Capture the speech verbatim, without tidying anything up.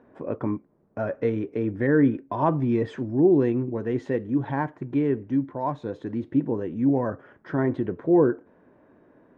a, a, a very obvious ruling where they said you have to give due process to these people that you are trying to deport,